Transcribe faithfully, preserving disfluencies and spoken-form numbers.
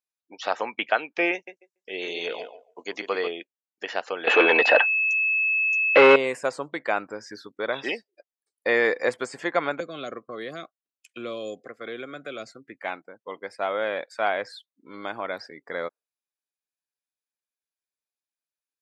¿Un sazón picante? Eh, ¿O qué tipo de, de sazón le suelen echar? Eh, sazón picante, si supieras. ¿Sí? Eh, específicamente con la ropa vieja, lo preferiblemente lo hacen picante, porque sabe, o sea, es mejor así, creo.